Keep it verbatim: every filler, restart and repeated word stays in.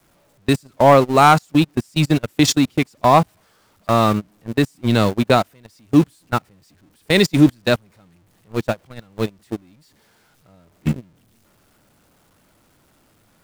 This is our last week. The season officially kicks off. Um, and this, you know, we got Fantasy Hoops. Not Fantasy Hoops. Fantasy Hoops is definitely coming, in which I plan on winning two leagues. Uh,